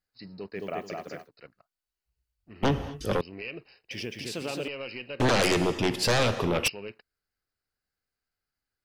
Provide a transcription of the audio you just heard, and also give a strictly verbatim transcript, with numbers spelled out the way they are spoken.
do tej práce, ktorá je potrebná. Mhm, rozumiem. Čiže ty sa zameriavaš jednak na jednotlivca, ako na človeka.